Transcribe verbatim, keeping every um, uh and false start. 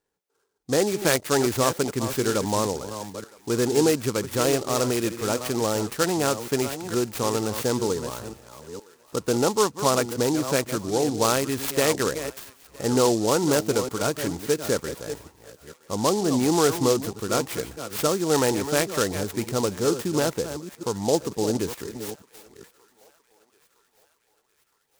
Manufacturing is often considered a monolith, with an image of a giant automated production line turning out finished goods on an assembly line. But the number of products manufactured worldwide is staggering, and no one method of production fits everything. Among the numerous modes of production, cellular manufacturing has become a go-to method for multiple industries.